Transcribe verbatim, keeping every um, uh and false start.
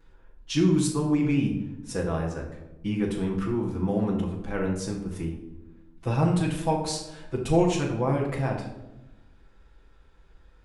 "Jews though we be," said Isaac, eager to improve the moment of apparent sympathy. "The hunted fox, the tortured wild cat,